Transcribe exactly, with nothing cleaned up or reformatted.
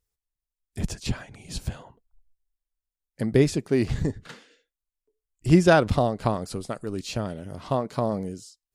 It's a Chinese film. And basically, he's out of Hong Kong, so it's not really China. Hong Kong is